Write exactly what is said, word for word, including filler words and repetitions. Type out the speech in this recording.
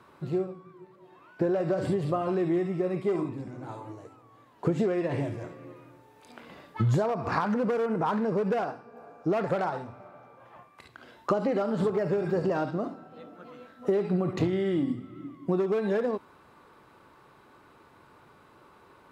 थियो त्यसलाई दस बीस बाणले भेदिकन के हुन्थ्यो र रावणलाई खुसी भइराखेको छ जब भाग्नु पर्यो भने भाग्न खोज्दा लडखडा आयो कति धनुष बोकेको थियो त्यसले हातमा एक मुट्ठी उँधो पनि छैन